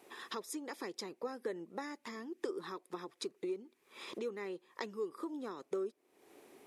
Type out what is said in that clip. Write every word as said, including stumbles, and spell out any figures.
Học sinh đã phải trải qua gần ba tháng tự học và học trực tuyến. Điều này ảnh hưởng không nhỏ tới